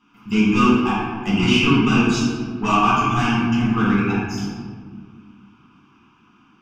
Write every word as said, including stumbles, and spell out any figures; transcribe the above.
They build additional boats while occupying temporary lands.